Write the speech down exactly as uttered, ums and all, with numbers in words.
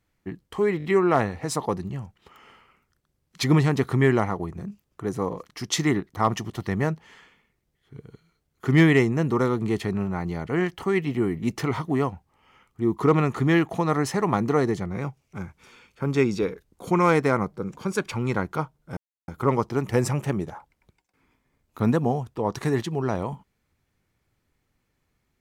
토요일 일요일 날 했었거든요. 지금은 현재 금요일 날 하고 있는. 그래서 주 칠 일 다음 주부터 되면 그 금요일에 있는 노래가 긴 게 죄는 아니야를 토요일 일요일 이틀 하고요. 그리고 그러면은 금요일 코너를 새로 만들어야 되잖아요. 예. 현재 이제 코너에 대한 어떤 컨셉 정리랄까? 예. 그런 것들은 된 상태입니다. 그런데 뭐 또 어떻게 될지 몰라요.